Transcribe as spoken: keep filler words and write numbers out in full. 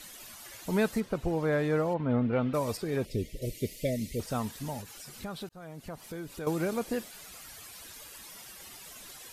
Om jag tittar på vad jag gör av med under en dag så är det typ åttiofem procent mat. Kanske tar jag en kaffe ute och relativt